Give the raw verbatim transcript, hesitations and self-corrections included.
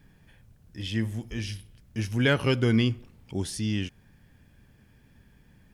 J'ai, je, je voulais redonner aussi.